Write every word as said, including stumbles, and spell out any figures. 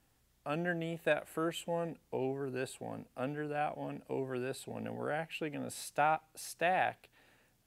underneath that first one, over this one, under that one, over this one, and we're actually going to stop stack